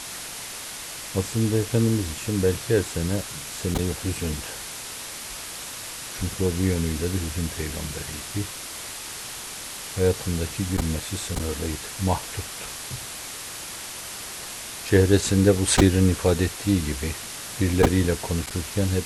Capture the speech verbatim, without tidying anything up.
Aslında Efendimiz için belki her sene sene yok hüzündü. Çünkü o bu yönüyle de hüzün peygamberiydi. Hayatındaki gülmesi sınırlıydı, mahduttu. Çehresinde bu seyrin ifade ettiği gibi birileriyle konuşurken hep